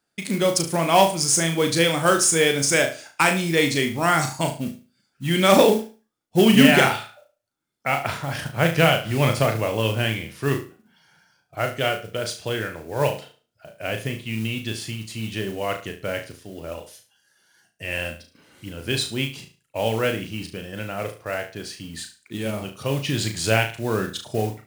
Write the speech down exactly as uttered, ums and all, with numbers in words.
He can go to front office the same way Jalen Hurts said and said, I need A J Brown. You know? Who you yeah. got? I, I, I got, you want to talk about low-hanging fruit. I've got the best player in the world. I, I think you need to see T J Watt get back to full health. And, you know, this week already he's been in and out of practice. He's, yeah. the coach's exact words, quote,